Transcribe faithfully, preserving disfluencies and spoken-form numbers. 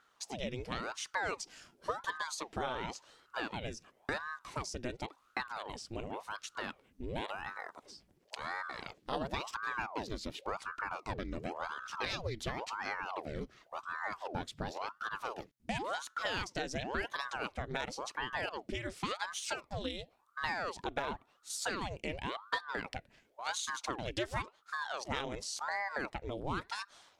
to getting kind of experience. Who can be surprised that it is unprecedented ugliness when we reach the metaverse? Our thanks to the business of sports reporter Kevin Newby Williams, now we turn to our interview with our Xbox president, Peter Fegan. And his past as a marketing director at Madison Square Garden, Peter Fegan certainly knows about selling in a big market. This is totally different. He is now in small market Milwaukee,